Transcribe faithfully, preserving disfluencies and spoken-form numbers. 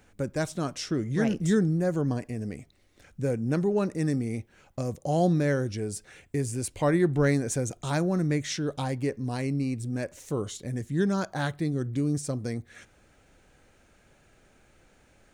But that's not true. You're right. You're never my enemy. The number one enemy of all marriages is this part of your brain that says, I want to make sure I get my needs met first. And if you're not acting or doing something